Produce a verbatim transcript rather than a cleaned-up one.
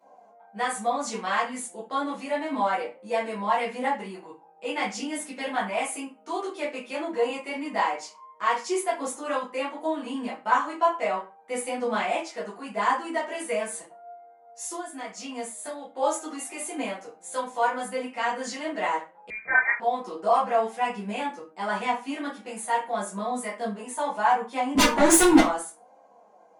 Nas mãos de Marlis, o pano vira memória, e a memória vira abrigo. Em nadinhas que permanecem, tudo que é pequeno ganha eternidade. A artista costura o tempo com linha, barro e papel, tecendo uma ética do cuidado e da presença. Suas nadinhas são o oposto do esquecimento, são formas delicadas de lembrar. Ponto, dobra o fragmento, ela reafirma que pensar com as mãos é também salvar o que ainda pensa em nós.